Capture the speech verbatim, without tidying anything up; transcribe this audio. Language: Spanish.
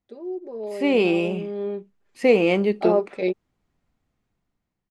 YouTube o en Sí, un... sí, en YouTube. Ok,